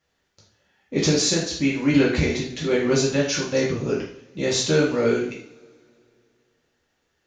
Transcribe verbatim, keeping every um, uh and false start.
It has since been relocated to a residential neighbourhood near Stome Road.